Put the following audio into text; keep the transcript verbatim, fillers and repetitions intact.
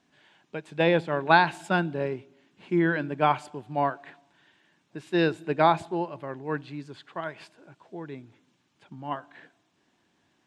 But today is our last Sunday here in the Gospel of Mark. This is the Gospel of our Lord Jesus Christ according to Mark.